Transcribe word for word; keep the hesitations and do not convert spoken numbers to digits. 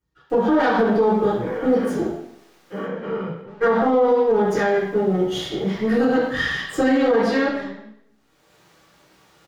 我后来很多本不足，然后我家人不允许，所以我就。